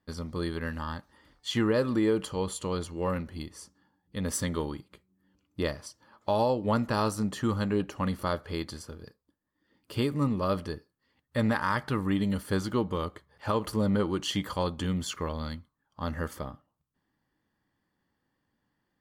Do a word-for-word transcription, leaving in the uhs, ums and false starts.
doesn't believe it or not. She read Leo Tolstoy's War and Peace in a single week. Yes, all one thousand two hundred twenty-five pages of it. Caitlin loved it, and the act of reading a physical book helped limit what she called doom scrolling on her phone.